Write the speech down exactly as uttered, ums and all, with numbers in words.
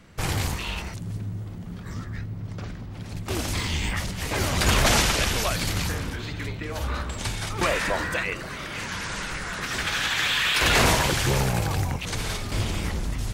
Ouais, bordel.